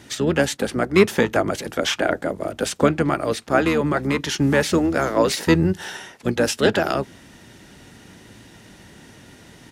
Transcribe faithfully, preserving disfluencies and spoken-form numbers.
so, dass das Magnetfeld damals etwas stärker war. Das konnte man aus paläomagnetischen Messungen herausfinden. Und das dritte Argument,